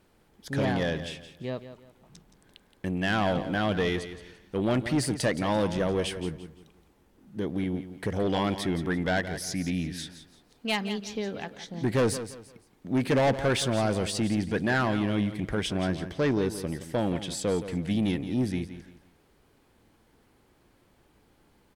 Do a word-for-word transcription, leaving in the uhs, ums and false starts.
It's cutting yeah. edge. Yep. And now, nowadays, the one piece of technology I wish would that we could hold on to and bring back is C Ds. Yeah, me too, actually. Because we could all personalize our C Ds, but now, you know, you can personalize your playlists on your phone, which is so convenient and easy.